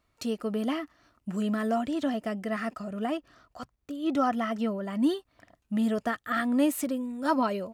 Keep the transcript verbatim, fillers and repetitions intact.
छुट्टिएको बेला भुइँमा लडिरहेका ग्राहकहरूलाई कति डर लाग्यो होला नि? मेरो त आङ नै सिरिङ्ङ भयो।